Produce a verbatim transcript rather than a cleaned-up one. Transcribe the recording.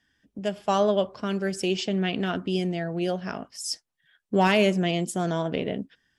the follow-up conversation might not be in their wheelhouse. Why is my insulin elevated?